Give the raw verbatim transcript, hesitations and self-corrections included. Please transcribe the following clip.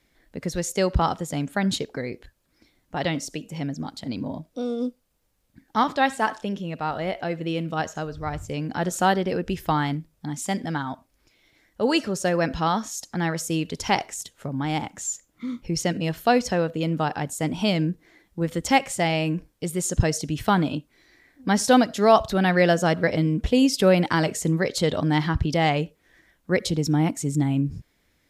because we're still part of the same friendship group, but I don't speak to him as much anymore. Mm. After I sat thinking about it over the invites I was writing, I decided it would be fine, and I sent them out. A week or so went past, and I received a text from my ex, who sent me a photo of the invite I'd sent him, with the text saying, "Is this supposed to be funny?" My stomach dropped when I realised I'd written, "Please join Alex and Richard on their happy day." Richard is my ex's name.